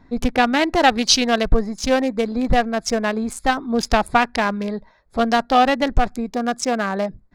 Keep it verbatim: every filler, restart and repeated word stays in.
Politicamente era vicino alle posizioni del leader nazionalista Mustafa Kamil, fondatore del Partito Nazionale.